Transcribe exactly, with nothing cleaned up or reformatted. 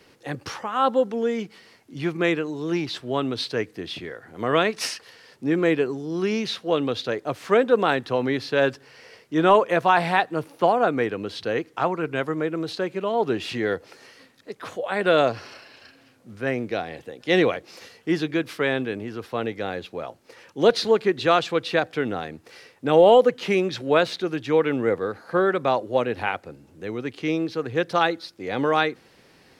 And probably you've made at least one mistake this year. Am I right? You made at least one mistake. A friend of mine told me, he said, you know, if I hadn't have thought I made a mistake, I would have never made a mistake at all this year. Quite a vain guy, I think. Anyway, he's a good friend, and he's a funny guy as well. Let's look at Joshua chapter nine. Now all the kings west of the Jordan River heard about what had happened. They were the kings of the Hittites, the Amorites,